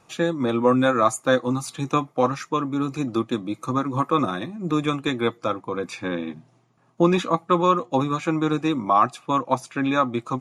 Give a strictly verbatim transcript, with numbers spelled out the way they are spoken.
মাসে মেলবোর্নের রাস্তায় অনুষ্ঠিত পরস্পরবিরোধী দুটি বিক্ষোভের ঘটনায় দুজনকে গ্রেপ্তার করেছে। উনিশ অক্টোবর অভিবাসন বিরোধী মার্চ ফর অস্ট্রেলিয়া বিক্ষোভ